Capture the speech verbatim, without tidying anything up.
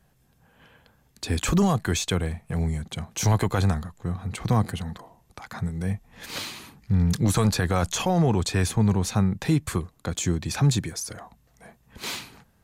제 초등학교 시절의 영웅이었죠. 중학교까지는 안 갔고요. 한 초등학교 정도 딱 갔는데 음, 우선 제가 처음으로 제 손으로 산 테이프가 지 오 디 삼 집이었어요. 네.